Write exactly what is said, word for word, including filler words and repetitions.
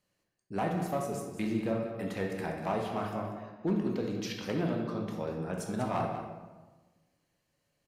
Leitungswasser ist billiger, enthält keinen Weichmacher und unterliegt strengeren Kontrollen als Mineralwasser.